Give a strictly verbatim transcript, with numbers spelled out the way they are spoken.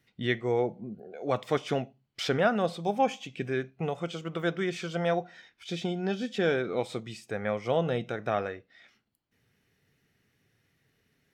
jego łatwością przemiany osobowości, kiedy no chociażby dowiaduje się, że miał wcześniej inne życie osobiste, miał żonę i tak dalej.